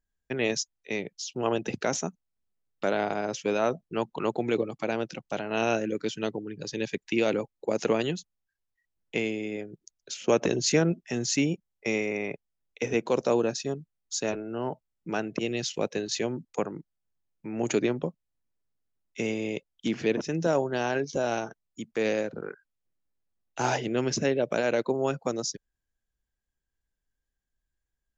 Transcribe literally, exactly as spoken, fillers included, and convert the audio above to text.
es eh, sumamente escasa para su edad, no, no cumple con los parámetros para nada de lo que es una comunicación efectiva a los cuatro años. Eh, su atención en sí eh, es de corta duración, o sea, no mantiene su atención por mucho tiempo eh, y presenta una alta hiper... Ay, no me sale la palabra, ¿cómo es cuando se